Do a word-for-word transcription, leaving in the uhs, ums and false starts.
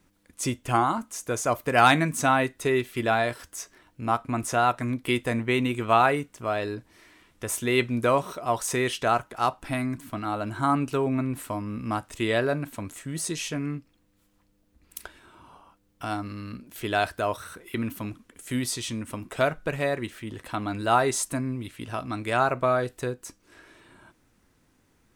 Zitat, das auf der einen Seite vielleicht, mag man sagen, geht ein wenig weit, weil das Leben doch auch sehr stark abhängt von allen Handlungen, vom Materiellen, vom Physischen, ähm, vielleicht auch eben vom Physischen, vom Körper her, wie viel kann man leisten, wie viel hat man gearbeitet.